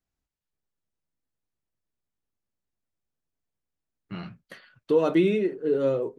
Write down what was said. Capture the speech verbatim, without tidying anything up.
हम्म। तो अभी अ,